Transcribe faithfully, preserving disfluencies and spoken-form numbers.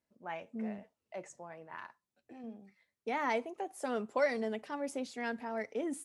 like mm. uh, exploring that. Yeah, I think that's so important. And the conversation around power is